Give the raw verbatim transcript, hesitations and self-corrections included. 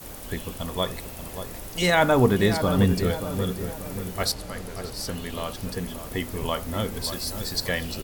people kind of like, kind of like, yeah, I know what it is, yeah, but I'm into it. it. But I suspect there's a similarly large contingent of people who are like, no, this is this is games that